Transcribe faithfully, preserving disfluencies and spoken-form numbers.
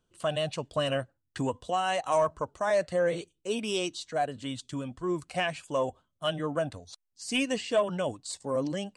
financial planner to apply our proprietary eighty-eight strategies to improve cash flow on your rentals. See the show notes for a link